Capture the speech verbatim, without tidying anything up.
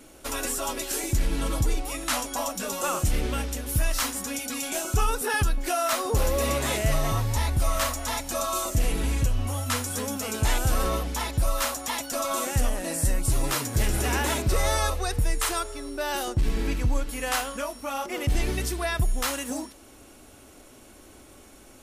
Might have saw me creeping on the weekend, no, oh no. Uh. In my confessions, baby, a long time ago. But they echo, echo, echo. They hear the moments in me. Echo, echo, echo. Yeah. Don't listen to them. And I don't care what they talking about. We can work it out, no problem. Anything that you ever wanted, who